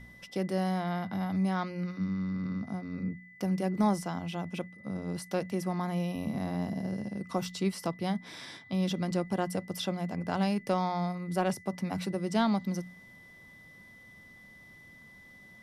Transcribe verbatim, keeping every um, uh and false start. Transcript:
Kiedy miałam tę diagnozę, że, że z tej złamanej kości w stopie i że będzie operacja potrzebna i tak dalej, to zaraz po tym, jak się dowiedziałam o tym,